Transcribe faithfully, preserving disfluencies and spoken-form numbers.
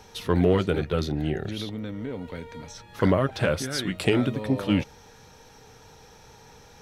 for more than a dozen years. From our tests, we came to the conclusion